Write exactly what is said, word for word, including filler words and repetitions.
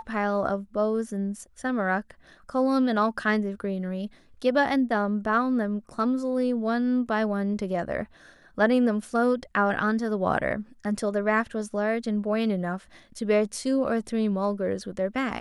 pile of boughs and samarak, column and all kinds of greenery, Gibba and Thumb bound them clumsily one by one together, letting them float out onto the water, until the raft was large and buoyant enough to bear two or three mulgars with their bag.